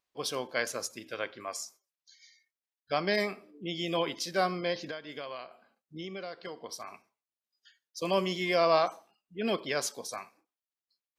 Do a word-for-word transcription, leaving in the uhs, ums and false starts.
ご紹介させていただきます。画面右のいち段目左側、新村京子さん。その右側、柚木靖子さん。